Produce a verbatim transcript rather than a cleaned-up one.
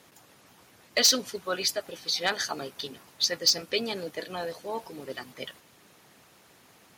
Es un futbolista profesional jamaiquino, se desempeña en el terreno de juego como delantero.